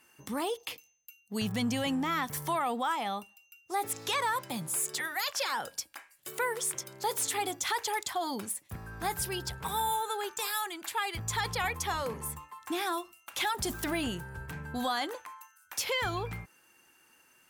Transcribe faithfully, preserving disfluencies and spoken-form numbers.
Break? We've been doing math for a while. Let's get up and stretch out. First, let's try to touch our toes. Let's reach all the way down and try to touch our toes. Now, count to three. One, two.